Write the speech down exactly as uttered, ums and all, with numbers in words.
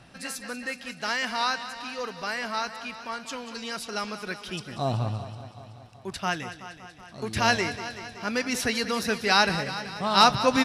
जिस बंदे की दाएं हाथ की और बाएं हाथ की पांचों उंगलियां सलामत रखी हैं, उठा ले उठा ले। हमें भी सैयदों से प्यार है, आपको भी